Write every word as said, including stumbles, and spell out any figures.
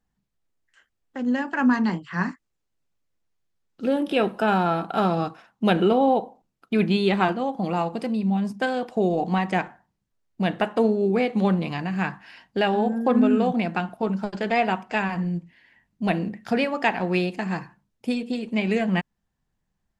เป็นเรื่องประมาณไหนคะเรื่องเกี่ยวกับเอ่อเหมือนโลกอยู่ดีอะค่ะโลกของเราก็จะมีมอนสเตอร์โผล่ออกมาจากเหมือนประตูเวทมนต์อย่างนั้นนะคะแล้วอืคนบนโลกเนี่ยมบางคนเขาจะได้รับการเหมือนเขาเรียกว่าการอเวกอะค่ะที่ที่ในเรื่องนะ